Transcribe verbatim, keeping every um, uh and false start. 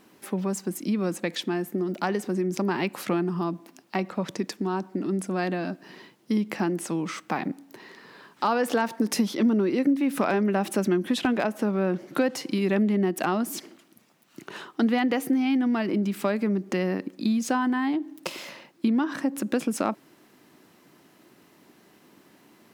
von was, was ich was wegschmeißen und alles, was ich im Sommer eingefroren habe, eingekochte Tomaten und so weiter, ich kann so speimen. Aber es läuft natürlich immer nur irgendwie, vor allem läuft es aus meinem Kühlschrank aus, aber gut, ich remme den jetzt aus. Und währenddessen gehe ich nochmal in die Folge mit der Isa rein. Ich mache jetzt ein bisschen so ab.